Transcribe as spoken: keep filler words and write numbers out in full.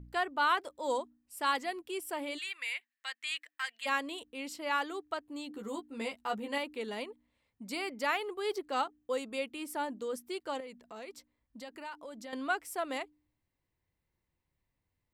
एकर बाद ओ साजन की सहेलीमे पतिक अज्ञानी ईर्ष्यालु पत्नीक रूपमे अभिनय कयलनि जे जानिबुझि कऽ ओहि बेटीसँ दोस्ती करैत अछि जकरा ओ जन्मक समय